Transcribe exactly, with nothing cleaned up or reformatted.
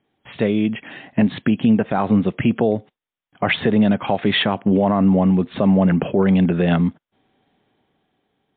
stage and speaking to thousands of people, or sitting in a coffee shop one-on-one with someone and pouring into them.